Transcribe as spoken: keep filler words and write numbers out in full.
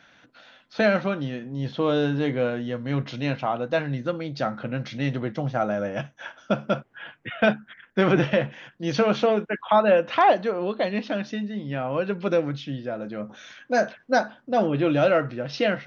虽然说你你说这个也没有执念啥的，但是你这么一讲，可能执念就被种下来了呀，对不对？你说说这夸的太就我感觉像仙境一样，我就不得不去一下了就。那那那我就聊点儿比较现实。